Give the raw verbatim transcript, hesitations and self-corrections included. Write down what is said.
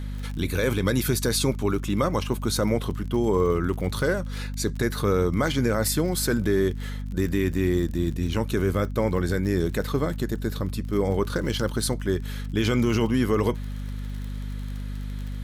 Les grèves, les manifestations pour le climat, moi je trouve que ça montre plutôt euh, le contraire. C'est peut-être euh, ma génération, celle des, des, des, des, des, des gens qui avaient vingt ans dans les années quatre-vingts, qui étaient peut-être un petit peu en retrait, mais j'ai l'impression que les, les jeunes d'aujourd'hui veulent... Rep-